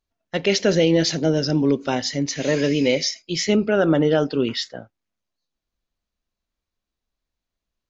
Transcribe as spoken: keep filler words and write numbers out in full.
Aquestes eines s'han de desenvolupar sense rebre diners i sempre de manera altruista.